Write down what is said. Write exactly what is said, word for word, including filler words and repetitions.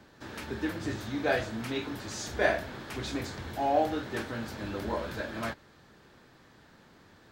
The difference is you guys make them to spec, which makes all the difference in the world. Is that, am I